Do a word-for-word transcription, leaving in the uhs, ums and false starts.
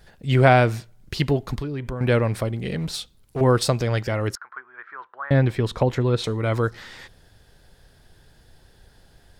you have people completely burned out on fighting games or something like that, or it's completely, it feels bland, it feels cultureless or whatever.